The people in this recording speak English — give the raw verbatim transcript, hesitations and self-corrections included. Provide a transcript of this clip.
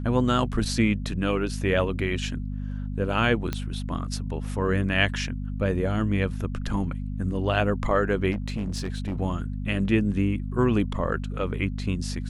I will now proceed to notice the allegation that I was responsible for inaction by the Army of the Potomac in the latter part of eighteen sixty-one and in the early part of eighteen sixty-two.